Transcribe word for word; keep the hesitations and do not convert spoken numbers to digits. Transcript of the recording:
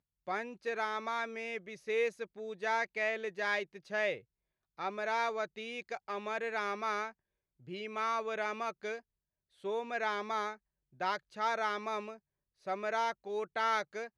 पञ्चरामामे विशेष पूजा कयल जाइत छै, अमरावतीक अमररामा, भीमावरमक सोमरामा, द्राक्षारामम, समराकोटाक